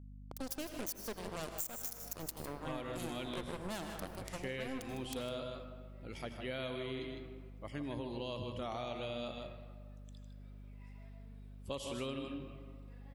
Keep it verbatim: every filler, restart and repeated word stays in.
قال المؤلف الشيخ موسى الحجاوي رحمه الله تعالى: فصل: